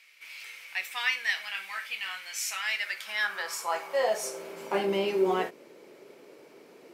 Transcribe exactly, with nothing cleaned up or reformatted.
I find that when I'm working on the side of a canvas like this, I may want